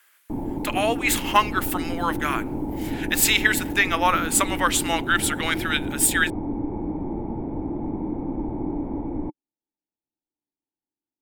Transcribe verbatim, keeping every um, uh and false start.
To always hunger for more of God. And see, here's the thing, a lot of some of our small groups are going through a, a series